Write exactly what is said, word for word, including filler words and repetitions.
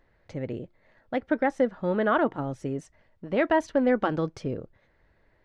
activity. Like Progressive home and auto policies, they're best when they're bundled too.